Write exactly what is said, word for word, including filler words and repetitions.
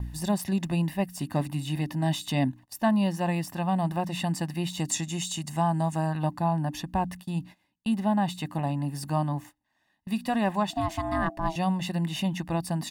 Wzrost liczby infekcji COVID dziewiętnaście. W stanie zarejestrowano dwa tysiące dwieście trzydzieści dwa nowe lokalne przypadki i dwanaście kolejnych zgonów. Wiktoria właśnie osiągnęła poziom siedemdziesiąt procent